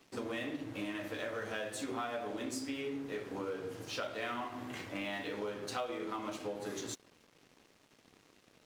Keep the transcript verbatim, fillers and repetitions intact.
The wind, and if it ever had too high of a wind speed, it would shut down, and it would tell you how much voltage is